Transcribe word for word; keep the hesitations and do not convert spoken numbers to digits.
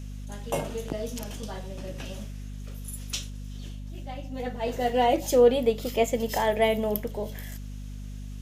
बाकी complete guys मैं आपको बाद में करती हूँ। गाइस मेरा भाई कर रहा है चोरी, देखिए कैसे निकाल रहा है नोट को।